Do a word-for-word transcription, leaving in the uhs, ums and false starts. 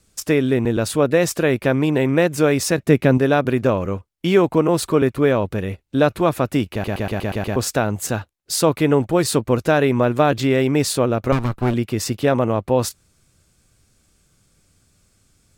stelle nella sua destra e cammina in mezzo ai sette candelabri d'oro. Io conosco le tue opere, la tua fatica, costanza. So che non puoi sopportare i malvagi e hai messo alla prova quelli che si chiamano apostoli.